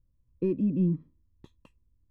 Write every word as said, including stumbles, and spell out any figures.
e ɗiɗi.